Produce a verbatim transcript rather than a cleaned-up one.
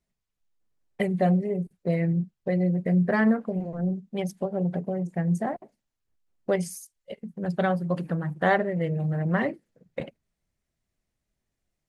Entonces, este, pues desde temprano, como mi esposo le tocó descansar, pues eh, nos paramos un poquito más tarde de lo normal. eh,